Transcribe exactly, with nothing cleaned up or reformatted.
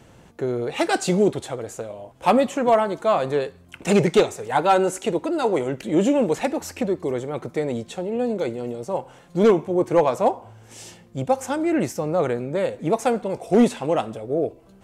그 해가 지고 도착을 했어요. 밤에 출발하니까 이제 되게 늦게 갔어요. 야간 스키도 끝나고 열두, 요즘은 뭐 새벽 스키도 있고 그러지만 그때는 이천일 년인가 이 년이어서 눈을 못 보고 들어가서 이 박 삼 일을 있었나 그랬는데 이 박 삼 일 동안 거의 잠을 안 자고